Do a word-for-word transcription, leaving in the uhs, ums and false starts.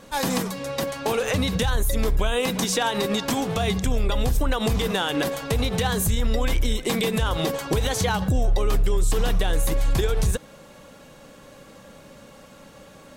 Olo any dance mwe bwaye tishane ni two by two nga mufuna mungenana any dance muli i ingenamu whether shaku olo don solo dance leo